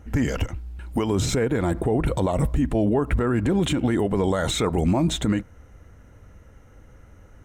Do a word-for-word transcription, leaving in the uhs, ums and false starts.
theater. Willis said, and I quote, "A lot of people worked very diligently over the last several months to make